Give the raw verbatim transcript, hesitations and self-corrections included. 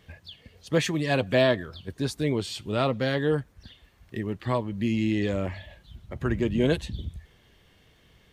especially when you add a bagger. If this thing was without a bagger, it would probably be uh, a pretty good unit.